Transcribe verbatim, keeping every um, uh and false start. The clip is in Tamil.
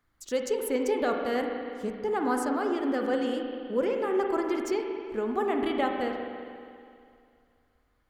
ஸ்ட்ரெச்சிங் செஞ்சேன் டாக்டர். எத்தனை மாசமா இருந்த வலி ஒரே நாள்ல குறைஞ்சிடுச்சு. ரொம்ப நன்றி டாக்டர்.